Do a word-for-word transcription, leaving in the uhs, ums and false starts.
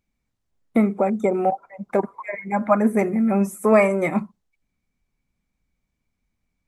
En cualquier momento pueden aparecer en un sueño.